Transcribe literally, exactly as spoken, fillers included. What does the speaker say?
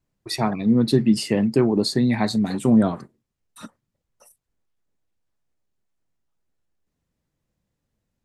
不下来，因为这笔钱对我的生意还是蛮重要的。